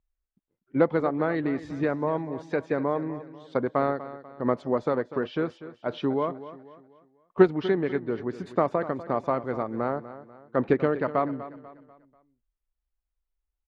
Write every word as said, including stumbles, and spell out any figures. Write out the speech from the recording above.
Là, présentement, il est sixième homme ou septième homme. Ça dépend comment tu vois ça avec Precious, Achiuwa. Chris Boucher mérite de jouer. Si tu t'en sers comme tu t'en sers présentement, comme quelqu'un capable